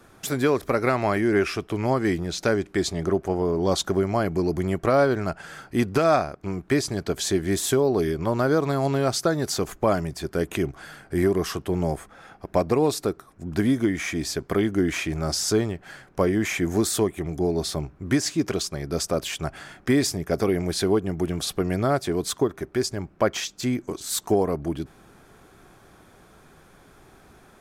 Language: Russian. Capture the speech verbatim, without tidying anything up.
Конечно, делать программу о Юрии Шатунове и не ставить песни группы «Ласковый май» было бы неправильно. И да, песни-то все веселые, но, наверное, он и останется в памяти таким, Юра Шатунов. Подросток, двигающийся, прыгающий на сцене, поющий высоким голосом. Бесхитростные достаточно песни, которые мы сегодня будем вспоминать. И вот сколько песням почти скоро будет.